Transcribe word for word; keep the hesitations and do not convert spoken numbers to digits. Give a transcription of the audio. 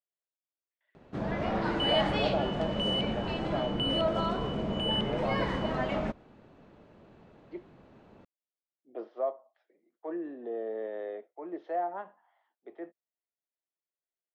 بالظبط. كل كل ساعة بتبقى